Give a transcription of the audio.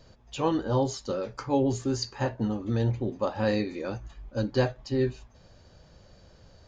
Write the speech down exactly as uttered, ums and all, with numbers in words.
John Elster calls this pattern of mental behavior adaptive